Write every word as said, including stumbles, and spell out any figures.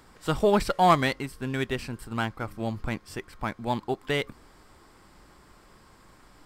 So Horse Armor is the new addition to the Minecraft one point six point one update.